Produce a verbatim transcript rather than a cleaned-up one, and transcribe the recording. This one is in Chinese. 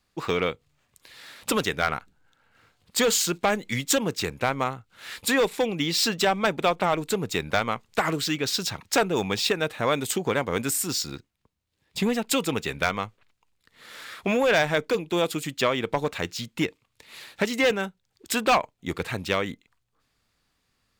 不合了，这么简单啊？只有石斑鱼这么简单吗？只有凤梨世家卖不到大陆这么简单吗？大陆是一个市场，占了我们现在台湾的出口量 百分之四十， 请问一下，就这么简单吗？我们未来还有更多要出去交易的，包括台积电。台积电呢，知道有个碳交易，